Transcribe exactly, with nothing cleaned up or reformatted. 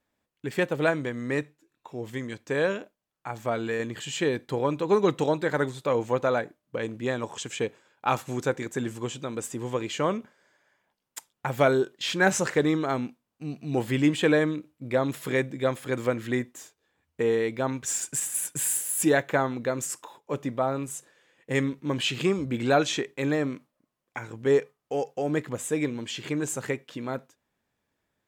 לפי הטבלה הם באמת קרובים יותר, אבל אני חושב שטורונטו, קודם כל טורונטו היא אחת הקבוצות האהובות עליי ב-אן בי איי, אני לא חושב שאף קבוצה תרצה לפגוש אותם בסיבוב הראשון, אבל שני השחקנים המובילים שלהם, גם פרד, גם פרד ון וליט, גם סייקם, גם סקוטי בארנס, הם ממשיכים בגלל שאין להם הרבה עומק בסגל, ממשיכים לשחק כמעט